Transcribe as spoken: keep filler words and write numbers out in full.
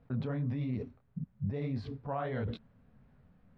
during the days prior